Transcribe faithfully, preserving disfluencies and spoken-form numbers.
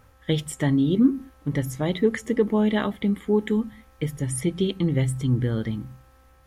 Rechts daneben und das zweithöchste Gebäude auf dem Foto ist das City Investing Building.